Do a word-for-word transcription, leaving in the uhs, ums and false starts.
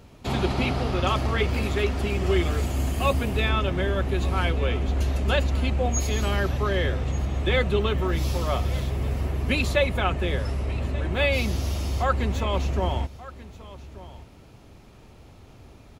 To the people that operate these eighteen-wheelers up and down America's highways, let's keep them in our prayers. They're delivering for us. Be safe out there. Remain Arkansas strong.